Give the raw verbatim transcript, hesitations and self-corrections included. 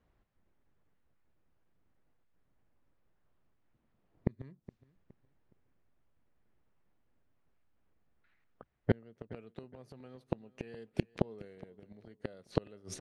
Ujú. Perfecto, pero tú más o menos como qué tipo de, de música sueles